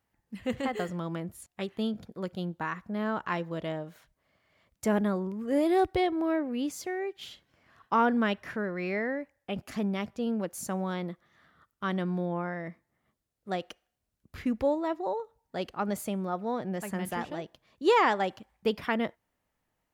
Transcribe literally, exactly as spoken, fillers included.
I've had those moments. I think looking back now, I would have done a little bit more research on my career and connecting with someone on a more like pupil level, like on the same level in the like sense mentorship? That like, yeah, like they kind of